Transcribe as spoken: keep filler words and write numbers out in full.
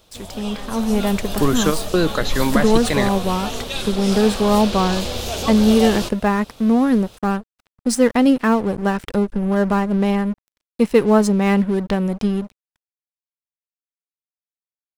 ascertained how he had entered the Cursó house. Su educación the doors were all locked, the windows were all barred, and neither at the back nor in the front was there any outlet left open whereby the man, if it was a man who had done the deed,